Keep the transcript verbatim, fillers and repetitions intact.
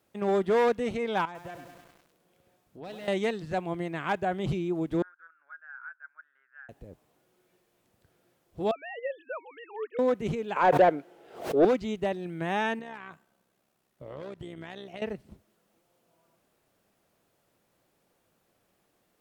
من وجوده العدم، ولا يلزم من عدمه وجود ولا عدم لذاته. وما يلزم من وجوده العدم، وجد المانع عدم الإرث.